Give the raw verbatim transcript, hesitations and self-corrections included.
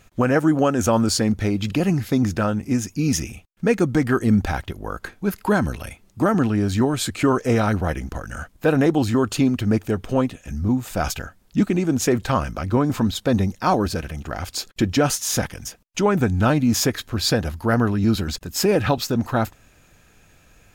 When everyone is on the same page, getting things done is easy. Make a bigger impact at work with Grammarly. Grammarly is your secure A I writing partner that enables your team to make their point and move faster. You can even save time by going from spending hours editing drafts to just seconds. Join the ninety-six percent of Grammarly users that say it helps them craft